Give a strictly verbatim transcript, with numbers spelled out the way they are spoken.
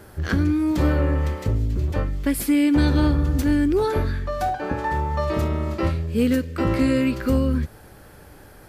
Amoureux, passer ma robe noire et le coquelicot